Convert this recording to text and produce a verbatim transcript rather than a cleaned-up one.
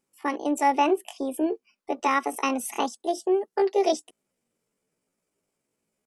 von Insolvenzkrisen bedarf es eines rechtlichen und gerichtlichen